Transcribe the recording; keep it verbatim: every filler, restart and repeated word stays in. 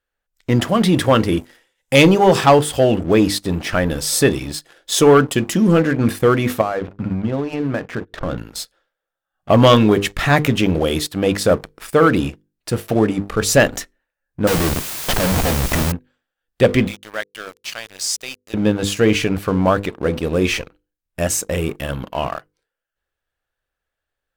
In twenty twenty, annual household waste in China's cities soared to two hundred thirty-five million metric tons, among which packaging waste makes up thirty to forty percent, noted Chen Hongjun, Deputy Director of China's State Administration for Market Regulation, S A M R.